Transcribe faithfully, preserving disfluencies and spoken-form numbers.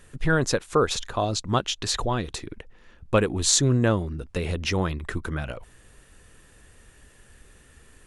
appearance at first caused much disquietude, but it was soon known that they had joined Cucumetto.